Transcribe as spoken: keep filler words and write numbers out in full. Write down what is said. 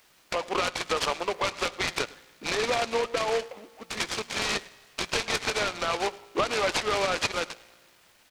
pakuratidza zvamunokwanisa kuita nevanodawo kuti isu titengeserana navo vane vachiva vachirati